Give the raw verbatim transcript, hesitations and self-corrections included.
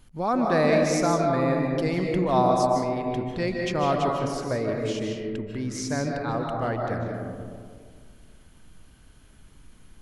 One day some men came to ask me to take charge of a slave ship to be sent out by them.